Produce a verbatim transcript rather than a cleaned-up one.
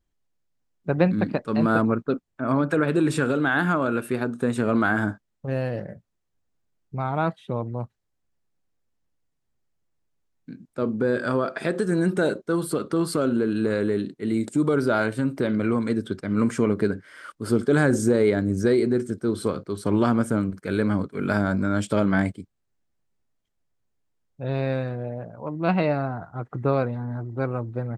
طب انت مم. ك... طب انت ما مرتب، هو انت الوحيد اللي شغال معاها ولا في حد تاني شغال معاها؟ آه، ما اعرفش والله. طب هو حتة ان انت توصل توصل لل- لل- لليوتيوبرز علشان تعمل لهم اديت وتعمل لهم شغل وكده، وصلت لها ازاي؟ يعني ازاي قدرت توصل توصل لها مثلا وتكلمها وتقول لها ان انا اشتغل معاكي؟ آه والله يا أقدار، يعني أقدار ربنا.